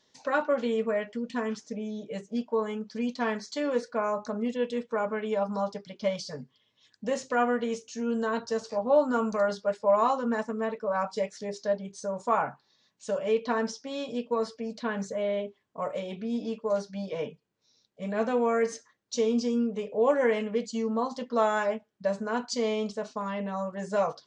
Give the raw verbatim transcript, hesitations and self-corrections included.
property where two times three is equaling three times two is called commutative property of multiplication. This property is true not just for whole numbers, but for all the mathematical objects we've studied so far. So A times B equals B times A, or A B equals B A. In other words, changing the order in which you multiply does not change the final result.